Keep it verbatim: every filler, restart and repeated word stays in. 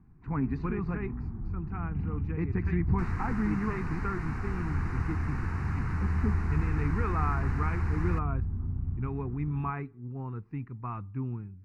twenty just but feels like... But it takes sometimes, though, Jay, it, it takes to be pushed. I agree. It takes certain things to get people to see. And then they realize, right, they realize, you know what, we might want to think about doing